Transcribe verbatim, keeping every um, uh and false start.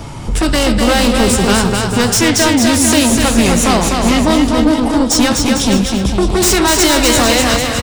초대 무라이 교수가 며칠 전 뉴스 인터뷰에서 일본 도호쿠 지역 특히 후쿠시마 지역에서의